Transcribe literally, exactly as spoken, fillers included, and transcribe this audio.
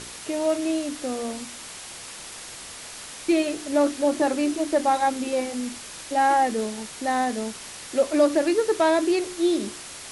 Qué bonito. Sí, los, los servicios se pagan bien. Claro, claro. Lo- los servicios se pagan bien y